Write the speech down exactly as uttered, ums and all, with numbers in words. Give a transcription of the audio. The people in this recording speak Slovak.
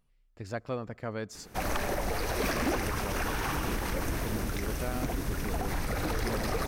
Tak základná taká vec,